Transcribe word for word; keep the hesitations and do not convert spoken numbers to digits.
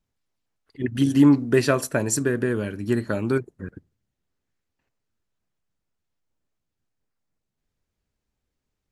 Yani bildiğim beş altı tanesi B B verdi. Geri kalanı da öyle verdi.